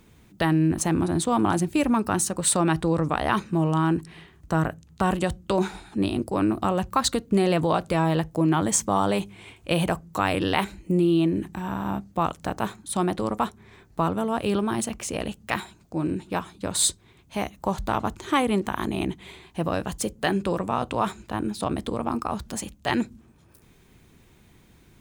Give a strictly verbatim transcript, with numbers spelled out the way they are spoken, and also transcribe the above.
tämän semmoisen suomalaisen firman kanssa kuin Someturva ja me ollaan tar- tarjottu niin kuin alle kaksikymmentäneljävuotiaille kunnallisvaaliehdokkaille niin ää, pal- tätä Someturva-palvelua ilmaiseksi. Eli kun ja jos he kohtaavat häirintää, niin he voivat sitten turvautua tämän Someturvan kautta sitten